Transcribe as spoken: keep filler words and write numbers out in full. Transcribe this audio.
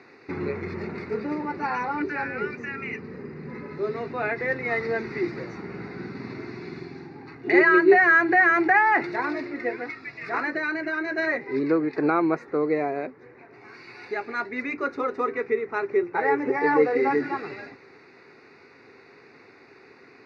तो बता आराम से अमित दोनों को हटे लिया यूएमपी पे ए आंदे आंदे आंदे जाने पीछे से जाने दे आने दे आने दे। ये लोग इतना मस्त हो गया है कि अपना बीवी को छोड़ छोड़ के फ्री फायर खेलता है। अरे अमित गया उधर इधर जाना।